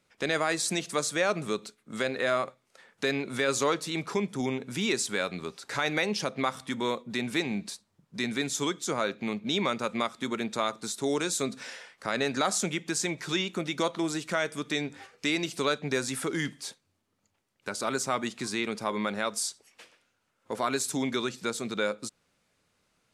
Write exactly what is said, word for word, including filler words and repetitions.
Denn er weiß nicht, was werden wird, wenn er... Denn wer sollte ihm kundtun, wie es werden wird? Kein Mensch hat Macht über den Wind, den Wind zurückzuhalten, und niemand hat Macht über den Tag des Todes, und keine Entlassung gibt es im Krieg, und die Gottlosigkeit wird den, den nicht retten, der sie verübt. Das alles habe ich gesehen und habe mein Herz auf alles tun gerichtet, das unter der